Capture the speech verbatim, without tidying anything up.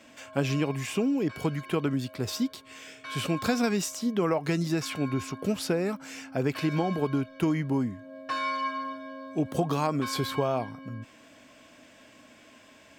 Ingénieurs du son et producteurs de musique classique, se sont très investis dans l'organisation de ce concert avec les membres de Tohu Bohu. Au programme ce soir,